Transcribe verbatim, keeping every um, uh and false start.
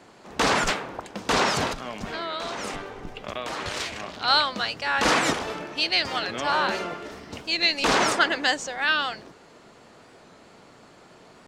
Oh my god. Oh, oh my god. He didn't want to no. talk. He didn't even want to mess around.